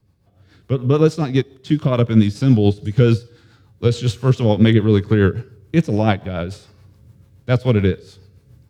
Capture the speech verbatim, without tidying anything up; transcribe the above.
But, but let's not get too caught up in these symbols, because let's just first of all make it really clear. It's a light, guys. That's what it is.